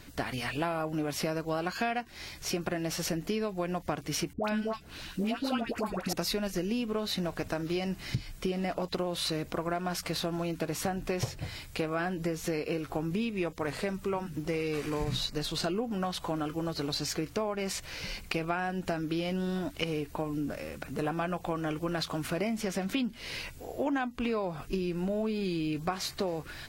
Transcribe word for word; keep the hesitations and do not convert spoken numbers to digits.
tareas. La Universidad de Guadalajara, siempre en ese sentido, bueno, participando no solo con presentaciones de libros, sino que también tiene otros eh, programas que son muy interesantes, que van desde el convivio, por ejemplo, de los de sus alumnos con algunos de los escritores, que van también eh, con eh, de la mano con algunas conferencias, en fin, un amplio y muy vasto